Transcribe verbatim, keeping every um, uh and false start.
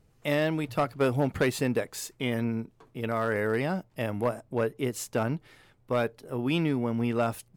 And we talk about home price index in in our area and what, what it's done. But uh, we knew when we left